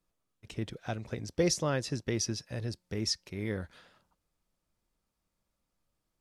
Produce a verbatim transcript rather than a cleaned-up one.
dedicated to Adam Clayton's bass lines, his basses, and his bass gear.